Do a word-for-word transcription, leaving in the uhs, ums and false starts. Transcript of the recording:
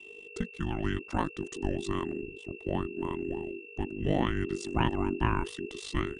particularly attractive to those animals, replied Manuel. But why, it is rather embarrassing to say.